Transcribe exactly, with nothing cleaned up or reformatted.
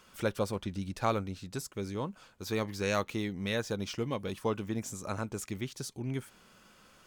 Vielleicht war es auch die digitale und nicht die Disk-Version. Deswegen habe ich gesagt, ja, okay, mehr ist ja nicht schlimm, aber ich wollte wenigstens anhand des Gewichtes ungefähr